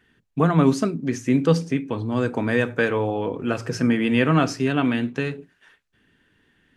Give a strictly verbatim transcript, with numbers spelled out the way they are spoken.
Bueno, me gustan distintos tipos, ¿no? De comedia, pero las que se me vinieron así a la mente.